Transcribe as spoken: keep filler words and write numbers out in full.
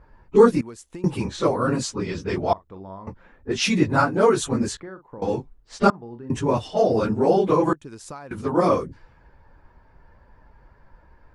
Dorothy was thinking so earnestly as they walked along that she did not notice when the Scarecrow stumbled into a hole and rolled over to the side of the road.